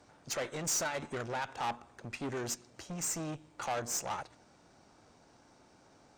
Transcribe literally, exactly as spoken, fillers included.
That's right, inside your laptop computer's P C card slot.